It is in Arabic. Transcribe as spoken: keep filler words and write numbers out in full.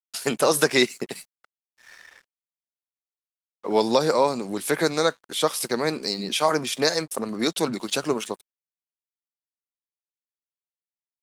انت قصدك ايه؟ والله اه، والفكره ان انا شخص كمان يعني شعري مش ناعم، فلما بيطول بيكون شكله مش لطيف.